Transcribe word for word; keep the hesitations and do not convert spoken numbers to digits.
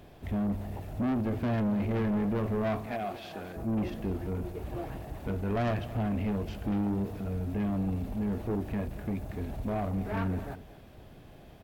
moved their family here, and they built a rock house uh, east of, uh, of the last Pine Hill School uh, down near Polecat Creek uh, bottom. And